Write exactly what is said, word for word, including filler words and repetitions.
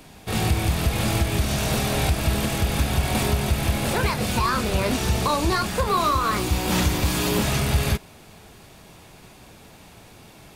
Don't have a towel, man. Oh, now come on!